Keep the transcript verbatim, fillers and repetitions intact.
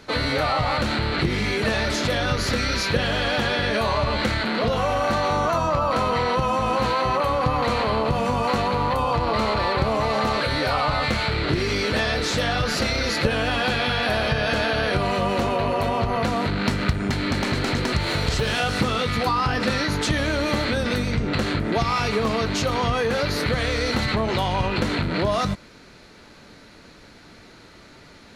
Ja, i next Chelsea's day of gloria, i next Chelsea's day of shepherds, why this jubilee? Why your joyous strains prolong? What